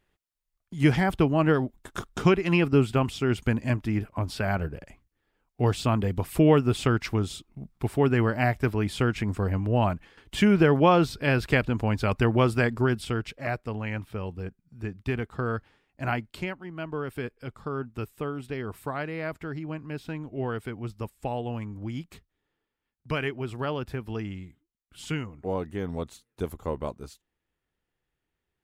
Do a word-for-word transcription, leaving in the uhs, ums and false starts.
you have to wonder, c- could any of those dumpsters been emptied on Saturday or Sunday before the search was, before they were actively searching for him? One. Two, there was, as Captain points out, there was that grid search at the landfill that, that did occur. And I can't remember if it occurred the Thursday or Friday after he went missing or if it was the following week, but it was relatively soon. Well, again, what's difficult about this